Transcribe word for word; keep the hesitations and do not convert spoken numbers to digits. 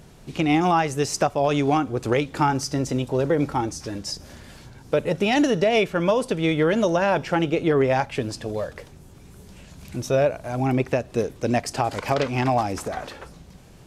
You can analyze this stuff all you want with rate constants and equilibrium constants. But at the end of the day, for most of you, you're in the lab trying to get your reactions to work. And so that, I want to make that the, the next topic, how to analyze that.